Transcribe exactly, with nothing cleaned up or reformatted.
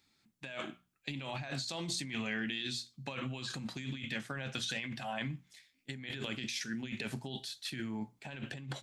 that, you know, had some similarities, but was completely different at the same time. It made it like extremely difficult to kind of pinpoint